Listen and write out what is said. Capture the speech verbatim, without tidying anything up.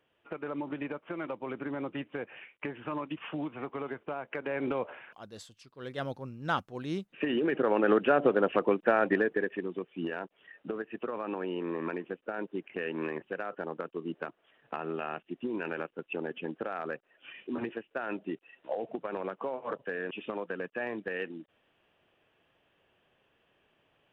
della mobilitazione dopo le prime notizie che si sono diffuse su quello che sta accadendo. Adesso ci colleghiamo con Napoli. Sì, io mi trovo nel loggiato della facoltà di lettere e filosofia, dove si trovano i manifestanti che in serata hanno dato vita alla sit-in nella stazione centrale. I manifestanti occupano la corte, ci sono delle tende.